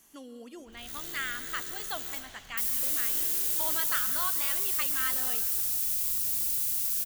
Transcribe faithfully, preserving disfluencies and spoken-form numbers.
หนูอยู่ในห้องน้ำค่ะช่วยส่งใครมาจัดการทีได้ไหมโทรมาสามรอบแล้วไม่มีใครมาเลย